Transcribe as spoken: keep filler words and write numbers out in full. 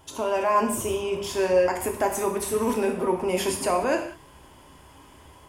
tolerancji czy akceptacji wobec różnych grup mniejszościowych.